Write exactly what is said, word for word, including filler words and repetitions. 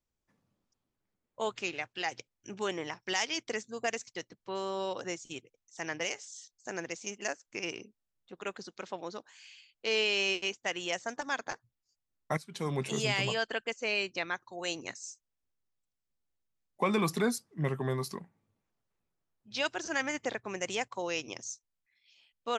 Ok, la playa. Bueno, en la playa hay tres lugares que yo te puedo decir. San Andrés, San Andrés Islas, que yo creo que es súper famoso. Eh, estaría Santa Marta ¿Has escuchado mucho de y Santa hay Marta? otro que se llama Coveñas. ¿Cuál de los tres me recomiendas tú? Yo personalmente te recomendaría Coveñas.